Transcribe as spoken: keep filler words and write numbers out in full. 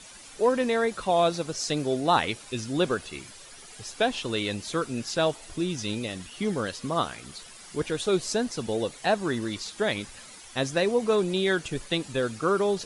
Ordinary cause of a single life is liberty, especially in certain self-pleasing and humorous minds, which are so sensible of every restraint as they will go near to think their girdles